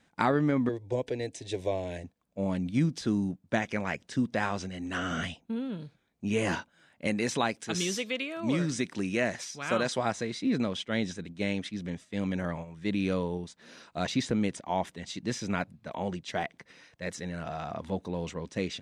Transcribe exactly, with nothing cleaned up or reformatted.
I remember bumping into Javon on YouTube back in like two thousand nine. Mm. Yeah. And it's like to a music video? Musically, or? Yes. Wow. So that's why I say she's no stranger to the game. She's been filming her own videos. Uh, she submits often. She, this is not the only track that's in uh, Vocalo's rotation.